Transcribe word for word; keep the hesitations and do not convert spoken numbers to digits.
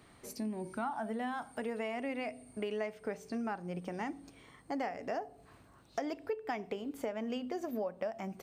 Question നോക്കുക. അതിൽ ഒരു വേറൊരു ഡെയിലി ലൈഫ് ക്വസ്റ്റ്യൻ പറഞ്ഞിരിക്കുന്നത്, അതായത് a liquid contains seven liters of water and